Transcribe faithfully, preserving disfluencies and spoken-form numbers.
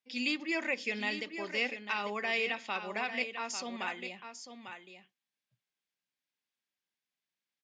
El equilibrio regional de poder ahora era favorable a Somalia.